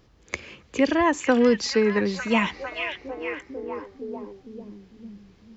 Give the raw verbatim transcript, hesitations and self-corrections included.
терраса лучшие друзья